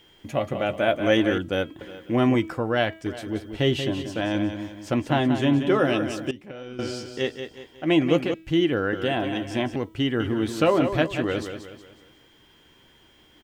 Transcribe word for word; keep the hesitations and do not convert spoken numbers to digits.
Talk about that later, that when we correct, it's with patience and sometimes endurance, because, it, it, I mean, look at Peter, again, the example of Peter, who was so impetuous.